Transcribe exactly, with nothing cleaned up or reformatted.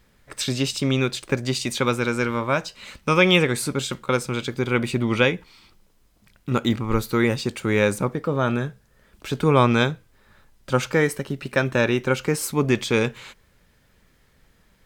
trzydzieści minut, czterdzieści trzeba zarezerwować, no to nie jest jakoś super szybko, ale są rzeczy, które robi się dłużej. No i po prostu ja się czuję zaopiekowany, przytulony, troszkę jest takiej pikanterii, troszkę jest słodyczy.